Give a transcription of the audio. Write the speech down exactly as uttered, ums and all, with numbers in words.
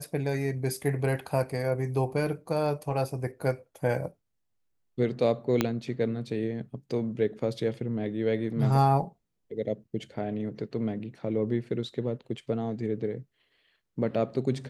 पहले ये biscuit bread खा के अभी दोपहर का थोड़ा सा दिक्कत है। फिर तो आपको लंच ही करना चाहिए अब तो, ब्रेकफास्ट या फिर मैगी वैगी मैं बता, हाँ। अगर आप कुछ खाए नहीं होते तो मैगी खा लो अभी, फिर उसके बाद कुछ बनाओ धीरे धीरे। बट आप तो कुछ